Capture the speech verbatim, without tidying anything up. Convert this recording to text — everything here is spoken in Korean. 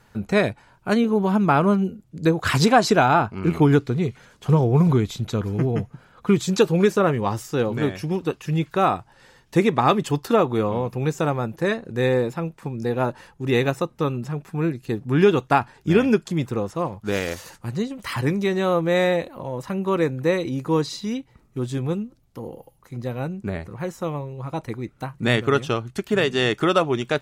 한테 아니 이거 뭐 한 만 원 내고 가져가시라 이렇게 음. 올렸더니 전화가 오는 거예요 진짜로. 그리고 진짜 동네 사람이 왔어요. 네. 그래서 주, 주니까 되게 마음이 좋더라고요. 음. 동네 사람한테 내 상품, 내가 우리 애가 썼던 상품을 이렇게 물려줬다 이런 네. 느낌이 들어서 네. 완전히 좀 다른 개념의 어, 상거래인데 이것이 요즘은 또 굉장한 네. 활성화가 되고 있다. 네, 그렇죠. 특히나 이제 그러다 보니까